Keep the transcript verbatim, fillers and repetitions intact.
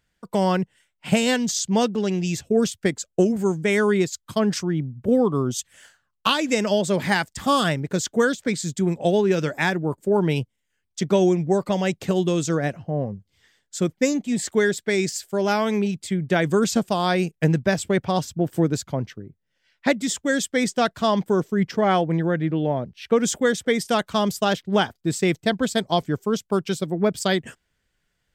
on hand smuggling these horse picks over various country borders, I then also have time, because Squarespace is doing all the other ad work for me, to go and work on my Killdozer at home. So thank you, Squarespace, for allowing me to diversify in the best way possible for this country. Head to squarespace dot com for a free trial when you're ready to launch. Go to squarespace dot com slash left to save ten percent off your first purchase of a website